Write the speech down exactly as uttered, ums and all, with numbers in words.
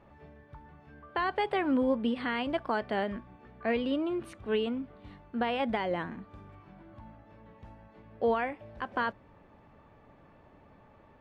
Puppet or move behind the cotton or linen screen by a dalang or a puppet.